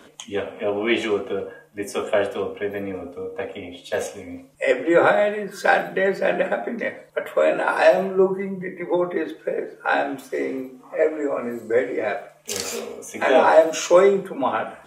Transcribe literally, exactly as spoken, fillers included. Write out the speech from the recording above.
Ja, alebo vyžilo to лицо каждого преданного, такие счастливые. Everywhere is sadness and happiness. But when I am looking the devotee's face, I am saying everyone is very happy. And I am showing to my